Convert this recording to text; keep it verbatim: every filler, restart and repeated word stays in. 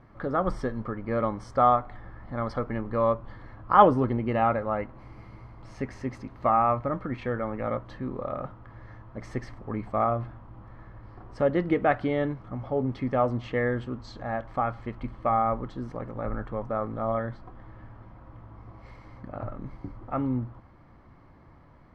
because I was sitting pretty good on the stock, and I was hoping it would go up. I was looking to get out at like six sixty-five, but I'm pretty sure it only got up to uh, like six forty-five. So I did get back in. I'm holding two thousand shares, which is at five fifty-five, which is like eleven or twelve thousand dollars. Um, I'm